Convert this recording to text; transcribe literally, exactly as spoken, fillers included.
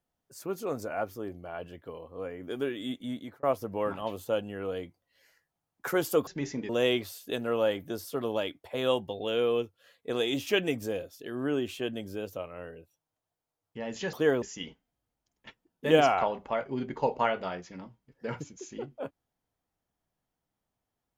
Switzerland's absolutely magical. Like you, you cross the border, and all of a sudden you're like crystal lakes, and they're like this sort of like pale blue. It, like, it shouldn't exist. It really shouldn't exist on Earth. Yeah, it's just clearly sea. Then yeah, it's called par- it would be called paradise, you know, if there was a sea.